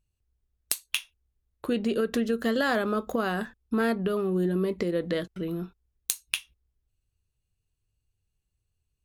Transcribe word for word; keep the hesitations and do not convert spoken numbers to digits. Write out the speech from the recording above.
Kwidi otuco kalara makwar ma adongo owelo me tedo dek ringo.